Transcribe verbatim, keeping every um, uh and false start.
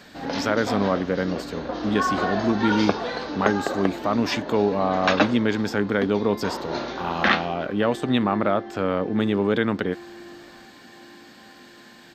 zarezonovali verejnosťou. Ľudia si ich obľúbili, majú svojich fanúšikov a vidíme, že sme sa vybrali dobrou cestou. A ja osobne mám rád umenie vo verejnom priestore.